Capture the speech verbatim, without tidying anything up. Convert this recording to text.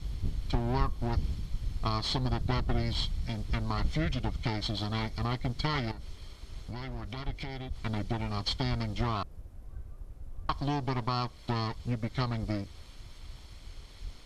to work with uh, some of the deputies in, in my fugitive cases, and I, and I can tell you, they were dedicated and they did an outstanding job. Talk a little bit about uh, you becoming the